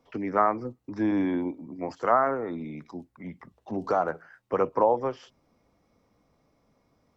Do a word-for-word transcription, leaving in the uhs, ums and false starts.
oportunidade de demonstrar e, e colocar para provas